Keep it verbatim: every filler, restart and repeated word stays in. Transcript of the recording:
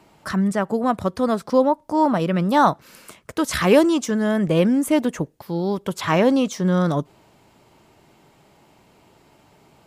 감자, 고구마 버터 넣어서 구워 먹고 막 이러면요. 또 자연이 주는 냄새도 좋고 또 자연이 주는 어